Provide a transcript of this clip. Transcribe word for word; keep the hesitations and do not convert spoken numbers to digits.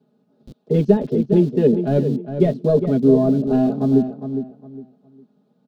Exactly, please do. Um, yes, welcome everyone. Uh, I'm, I'm, I'm